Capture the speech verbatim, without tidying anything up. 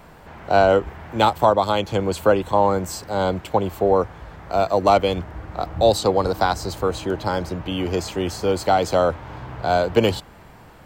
Uh, not far behind him was Freddie Collins, um, twenty-four eleven, uh, also one of the fastest first-year times in B U history. So those guys are uh, been a